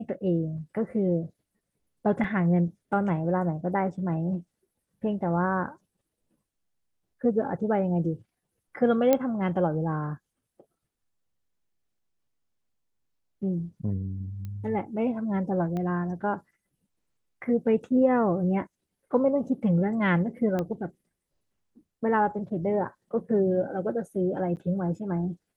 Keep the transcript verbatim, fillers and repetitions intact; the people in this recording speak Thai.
ตัวเองก็คือเราจะหาเงินตอนไหนเวลาไหนก็ได้ใช่ไหมเพียงแต่ว่าคือจะอธิบายยังไงดีคือเราไม่ได้ทำงานตลอดเวลาอืมอืนั่นแหมละไม่ได้ทำงานตลอดเวลาแล้วก็คือไปเที่ยวอย่างเงี้ยก็ไม่ต้องคิดถึงเรื่องงานก็คือเราก็แบบเวลาเราเป็นเทรดเดอร์อะก็คือเราก็จะซื้ออะไรทิ้งไว้ใช่ไหม